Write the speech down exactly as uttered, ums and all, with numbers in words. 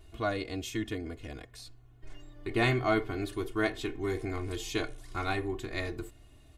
play and shooting mechanics. The game opens with Ratchet working on his ship, unable to add the